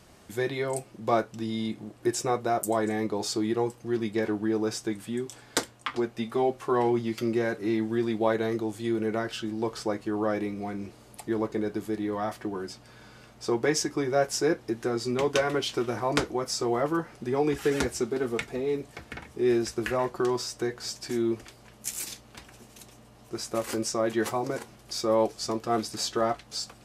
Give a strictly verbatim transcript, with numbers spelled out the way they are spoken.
video, but the it's not that wide angle, so you don't really get a realistic view. With the GoPro, you can get a really wide angle view, and it actually looks like you're riding when you're looking at the video afterwards. So basically that's it. It does no damage to the helmet whatsoever. The only thing that's a bit of a pain is the Velcro sticks to the stuff inside your helmet, so sometimes the straps